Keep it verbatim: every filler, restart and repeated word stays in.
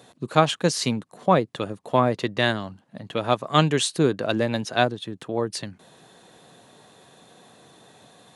Lukashka seemed quite to have quieted down and to have understood Olenin's attitude towards him.